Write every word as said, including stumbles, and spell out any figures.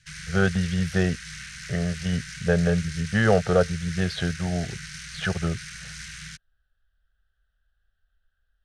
veut diviser une vie d'un même individu, on peut la diviser sur deux.